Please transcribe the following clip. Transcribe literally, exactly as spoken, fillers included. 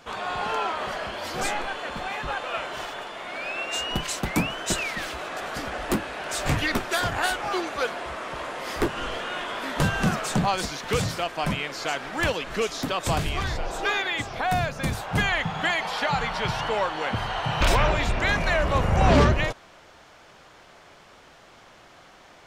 Oh, this is good stuff on the inside. Really good stuff on the inside. Then he has his big, big shot he just scored with. Well, he's been there before. And